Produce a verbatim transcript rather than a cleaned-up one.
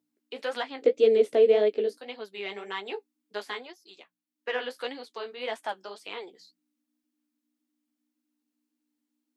Y entonces la gente tiene esta idea de que los conejos viven un año, dos años y ya. Pero los conejos pueden vivir hasta doce años.